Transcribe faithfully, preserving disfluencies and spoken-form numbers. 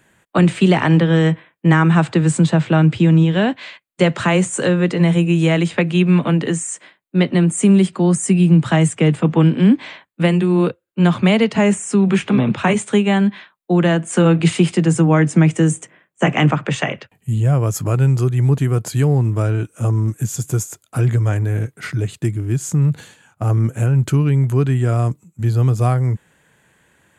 und viele andere namhafte Wissenschaftler und Pioniere. Der Preis wird in der Regel jährlich vergeben und ist mit einem ziemlich großzügigen Preisgeld verbunden. Wenn du noch mehr Details zu bestimmten Preisträgern oder zur Geschichte des Awards möchtest, sag einfach Bescheid. Ja, was war denn so die Motivation? Weil ähm, ist es das allgemeine schlechte Gewissen? Ähm, Alan Turing wurde ja, wie soll man sagen,